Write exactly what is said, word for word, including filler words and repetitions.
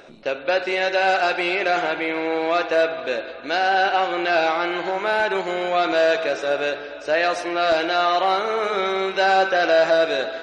تبت يدا أبي لهب وتب ما أغنى عنه ماله وما كسب سيصلى نارا ذات لهب